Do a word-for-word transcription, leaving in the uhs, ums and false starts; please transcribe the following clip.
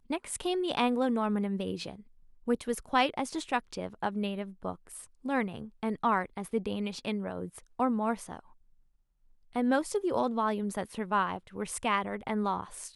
Next came the Anglo-Norman invasion, which was quite as destructive of native books, learning, and art as the Danish inroads, or more so. And most of the old volumes that survived were scattered and lost,